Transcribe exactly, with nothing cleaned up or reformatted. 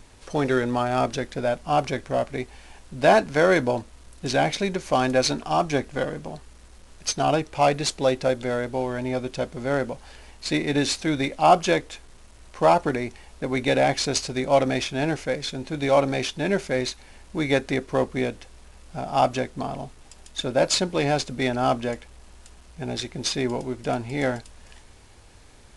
pointer in my object to that object property, that variable is actually defined as an object variable. It's not a PyDisplay type variable or any other type of variable. See, it is through the object property that we get access to the automation interface, and through the automation interface we get the appropriate uh, object model. So that simply has to be an object, and as you can see, what we've done here